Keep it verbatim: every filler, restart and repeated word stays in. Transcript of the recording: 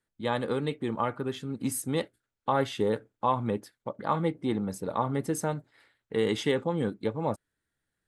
Yani örnek veriyorum, arkadaşının ismi Ayşe, Ahmet. Ahmet diyelim mesela. Ahmet'e sen e, şey yapamıyor, yapamazsın.